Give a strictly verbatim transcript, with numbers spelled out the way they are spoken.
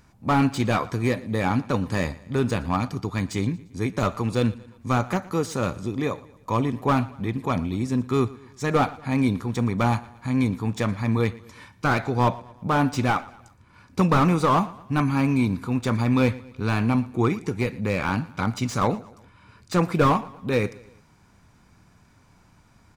Ban chỉ đạo thực hiện đề án tổng thể đơn giản hóa thủ tục hành chính, giấy tờ công dân và các cơ sở dữ liệu có liên quan đến quản lý dân cư giai đoạn hai nghìn không trăm mười ba đến hai nghìn không trăm hai mươi. Tại cuộc họp, Ban chỉ đạo thông báo nêu rõ năm hai nghìn không trăm hai mươi là năm cuối thực hiện đề án tám chín sáu. Trong khi đó, để